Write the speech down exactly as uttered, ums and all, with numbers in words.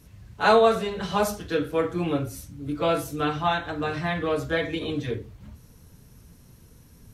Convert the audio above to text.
I was in hospital for two months because my, my hand was badly injured.